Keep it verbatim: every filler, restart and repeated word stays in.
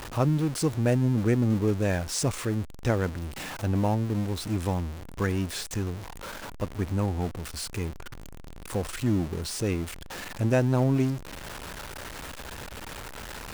Hundreds of men and women were there, suffering terribly, and among them was Yvonne, brave still, but with no hope of escape. For few were saved, and then only